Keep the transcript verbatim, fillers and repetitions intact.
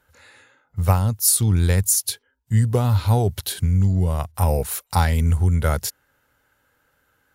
war zuletzt überhaupt nur auf hundert.